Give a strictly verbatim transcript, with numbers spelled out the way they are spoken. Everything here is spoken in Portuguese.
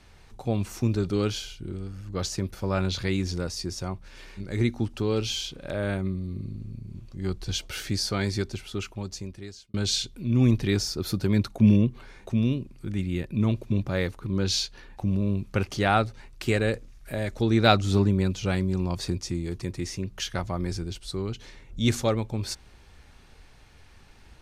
Como fundadores, gosto sempre de falar nas raízes da associação, agricultores um, e outras profissões e outras pessoas com outros interesses, mas num interesse absolutamente comum, comum, eu diria, não comum para a época, mas comum partilhado, que era a qualidade dos alimentos já em mil novecentos e oitenta e cinco, que chegava à mesa das pessoas, e a forma como se